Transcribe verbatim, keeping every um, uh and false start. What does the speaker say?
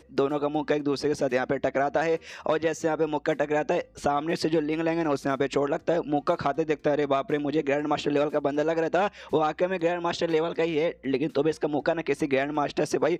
दोनों का मुक्का एक दूसरे के साथ यहाँ पे टकराता है और जैसे यहाँ पे मुक्का टकराता है सामने से जो लिंग लैंग है ना उससे यहाँ पे चोट लगता है। मुक्का खाते देखता है अरे बाप रे मुझे ग्रैंड मास्टर लेवल का बंदा लग रहा था, वो वाकई में ग्रैंड मास्टर लेवल का ही है, लेकिन तो भी इसका मुक्का ना किसी ग्रैंड मास्टर से भाई